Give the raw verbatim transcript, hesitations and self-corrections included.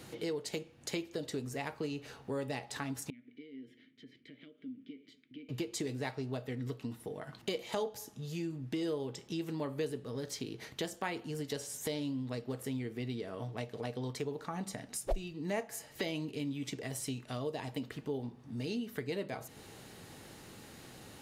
It will take take them to exactly where that timestamp is to, to help them get, get get to exactly what they're looking for. It helps you build even more visibility just by easily just saying like what's in your video, like like a little table of contents. The next thing in YouTube S E O that I think people may forget about